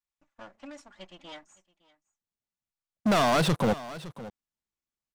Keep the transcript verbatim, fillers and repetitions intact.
¿Qué me sugerirías? No, eso es como... No, eso es como...